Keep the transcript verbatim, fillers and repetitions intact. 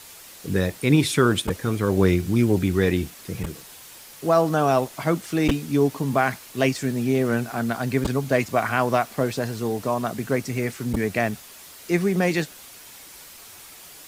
that any surge that comes our way, we will be ready to handle. Well, Noel, hopefully you'll come back later in the year and, and, and give us an update about how that process has all gone. That'd be great to hear from you again. If we may just